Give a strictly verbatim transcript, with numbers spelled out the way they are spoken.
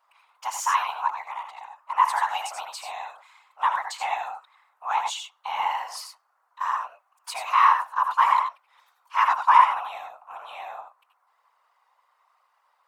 deciding what you're going to do. And that sort of leads me to number two, which is um, to have a plan. Have a plan when you when you